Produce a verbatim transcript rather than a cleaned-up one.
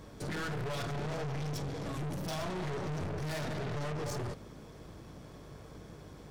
Spirit of rock and roll means you follow your own path regardless of